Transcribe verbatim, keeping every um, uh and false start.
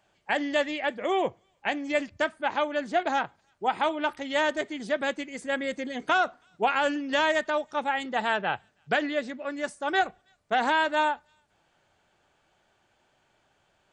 الذي أدعوه أن يلتف حول الجبهة وحول قيادة الجبهة الإسلامية للإنقاذ، وأن لا يتوقف عند هذا بل يجب أن يستمر. فهذا